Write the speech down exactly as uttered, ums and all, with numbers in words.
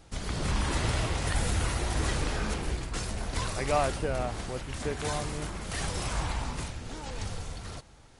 I got, uh, what's the sickle on me?